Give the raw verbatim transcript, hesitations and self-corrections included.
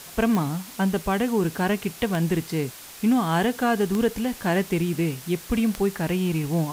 அப்புறமா அந்த படகு ஒரு கரை கிட்ட வந்துருச்சு. இன்னும் அரைக்காத தூரத்துல கரை தெரியுது, எப்படியும் போய் கரையேறிடுவோம்